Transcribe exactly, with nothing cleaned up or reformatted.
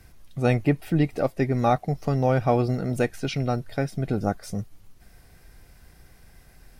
Sein Gipfel liegt auf der Gemarkung von Neuhausen im sächsischen Landkreis Mittelsachsen.